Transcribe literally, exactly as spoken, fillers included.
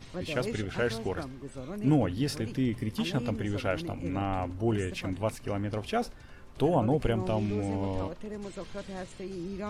ты сейчас превышаешь скорость. Но если ты критично там превышаешь там на более чем двадцать километров в час, то оно прям там э,